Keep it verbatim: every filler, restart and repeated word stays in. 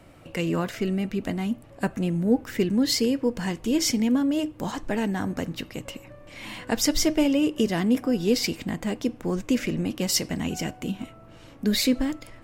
कई और फिल्में भी बनाई। अपनी मूक फिल्मों से वो भारतीय सिनेमा में एक बहुत बड़ा नाम बन चुके थे। अब सबसे पहले ईरानी को ये सीखना था कि बोलती फिल्में कैसे बनाई जाती हैं। दूसरी बात,